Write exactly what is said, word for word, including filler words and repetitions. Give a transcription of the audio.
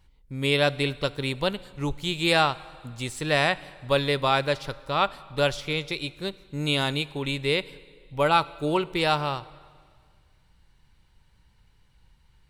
मेरा दिल तकरीबन रुकी गेआ जिसलै बल्लेबाज दा छक्का दर्शकें च इक ञ्याणी कुड़ी दे बड़ा कोल पेआ हा।